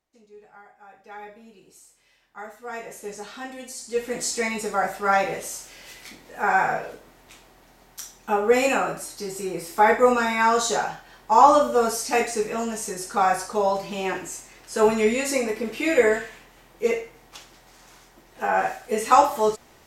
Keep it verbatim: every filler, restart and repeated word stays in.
due to our, uh, diabetes, arthritis. There's a hundred different strains of arthritis. Uh, uh, Raynaud's disease, fibromyalgia, all of those types of illnesses cause cold hands. So when you're using the computer, it uh, is helpful